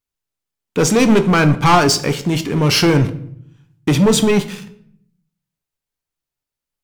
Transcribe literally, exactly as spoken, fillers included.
Das Leben mit meinem Pa ist echt nicht immer schön. Ich muss mich...